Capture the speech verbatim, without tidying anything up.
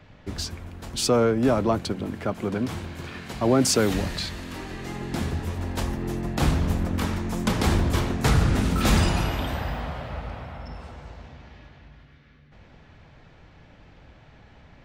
So yeah, I'd like to have done a couple of them. I won't say what.